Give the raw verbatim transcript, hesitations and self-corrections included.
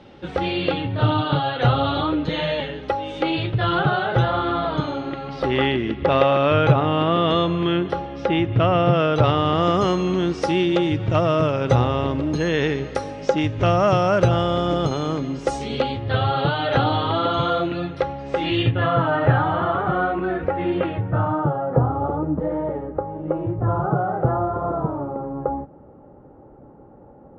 Sitaram Jai Sitaram. Sitaram Sitaram Sitaram Jai Sitaram. Sitaram Sitaram Sitaram Jai Sitaram.